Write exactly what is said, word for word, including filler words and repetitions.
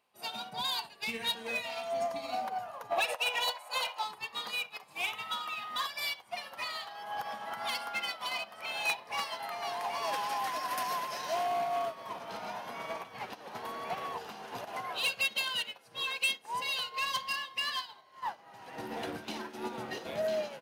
Some applause as they come through. Whiskey Dog Cycles in the lead with Pandemonium. Mona two rounds. Husband and wife team comes through. You can do it. It's four against two. Go, go, go.